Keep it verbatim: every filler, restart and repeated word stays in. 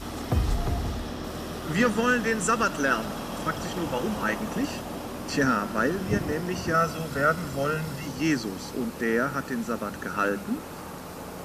Wir wollen den Sabbat lernen. Fragt sich nur, warum eigentlich? Tja, weil wir nämlich ja so werden wollen wie Jesus. Und der hat den Sabbat gehalten